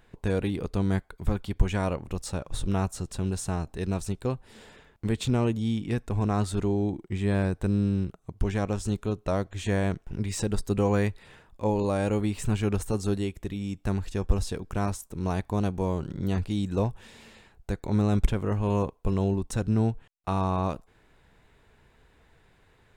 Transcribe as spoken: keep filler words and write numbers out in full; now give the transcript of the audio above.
teorií o tom, jak velký požár v roce osmnáct set sedmdesát jedna vznikl. Většina lidí je toho názoru, že ten požár vznikl tak, že když se do stodoly o Lajerových snažil dostat zloděj, který tam chtěl prostě ukrást mléko nebo nějaké jídlo, tak omylem převrhl plnou lucernu a